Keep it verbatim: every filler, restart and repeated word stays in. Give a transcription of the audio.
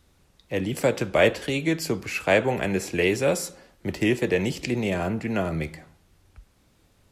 Er lieferte Beiträge zur Beschreibung eines Lasers mit Hilfe der nichtlinearen Dynamik.